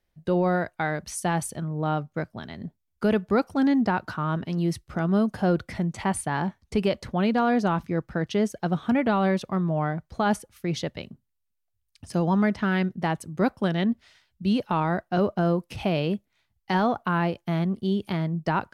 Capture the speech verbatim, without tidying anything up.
adore, are obsessed, and love Brooklinen. Go to brooklinen dot com and use promo code Contessa to get twenty dollars off your purchase of one hundred dollars or more, plus free shipping. So one more time, that's Brooklinen, B R O O K L I N E N dot